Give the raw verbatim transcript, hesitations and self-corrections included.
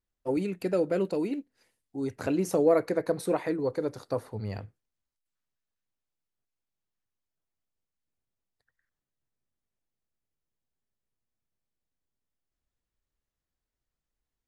طويل كده وباله طويل، وتخليه يصورك كده كام صورة حلوة كده تخطفهم يعني.